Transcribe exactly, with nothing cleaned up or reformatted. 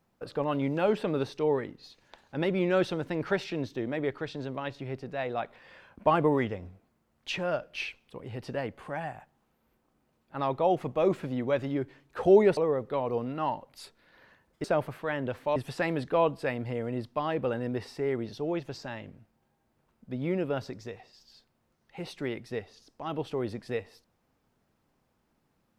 that's gone on. You know some of the stories. And maybe you know some of the things Christians do. Maybe a Christian's invited you here today, like Bible reading, church. That's what you're here today, prayer. And our goal for both of you, whether you call yourself a follower of God or not, yourself a friend, a follower, is the same as God's aim here in his Bible and in this series. It's always the same. The universe exists. History exists. Bible stories exist.